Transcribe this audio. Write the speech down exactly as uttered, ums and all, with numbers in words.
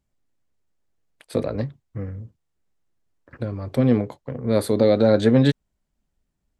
そうだね。うん。だからまあ、とにもかくにも、だからそう、だから、だから自分自